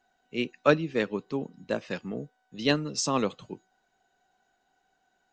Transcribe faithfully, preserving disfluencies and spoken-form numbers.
et Oliverotto da Fermo viennent sans leurs troupes.